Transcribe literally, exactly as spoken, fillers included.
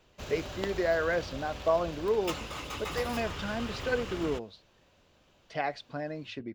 They fear the I R S and not following the rules, but they don't have time to study the rules. Tax planning should be